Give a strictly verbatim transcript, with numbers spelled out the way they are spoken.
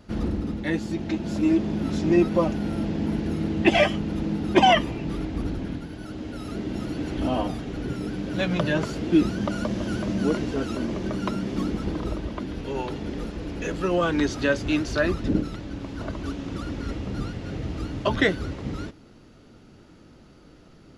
ainsi que ce n'est pas ah. Let me just speak. What is happening? Oh, everyone is just inside. Okay.